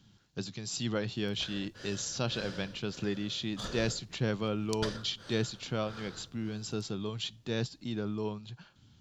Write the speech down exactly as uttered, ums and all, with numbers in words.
As you can see right here, she is such an adventurous lady. She dares to travel alone. She dares to try out new experiences alone. She dares to eat alone.